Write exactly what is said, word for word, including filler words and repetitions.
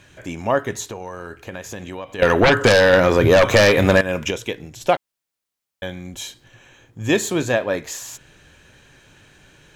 the Market store, can I send you up there to work there? I was like, yeah, okay. And then I ended up just getting stuck. And this was at like